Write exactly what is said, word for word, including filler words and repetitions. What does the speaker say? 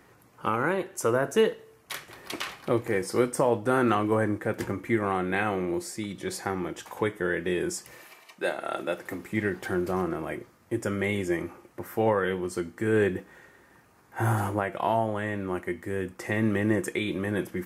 All right, so that's it. Okay, so it's all done. I'll go ahead and cut the computer on now, and we'll see just how much quicker it is uh, that the computer turns on. And like, it's amazing. Before it was a good, uh, like all in, like a good ten minutes, eight minutes before